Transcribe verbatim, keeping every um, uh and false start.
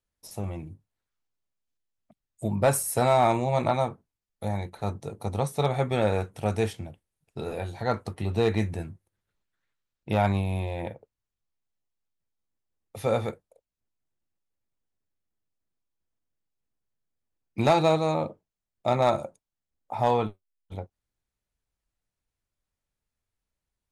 أحسن مني. بس أنا عموما أنا يعني كد- كدراسة أنا بحب التراديشنال، الحاجة التقليدية جدا يعني. ف... ف... لا لا لا، أنا هقول لك.